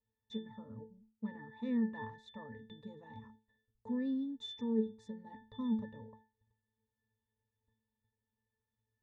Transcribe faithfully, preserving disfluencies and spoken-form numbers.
to her when her hair dye started to give out. Green streaks in that pompadour.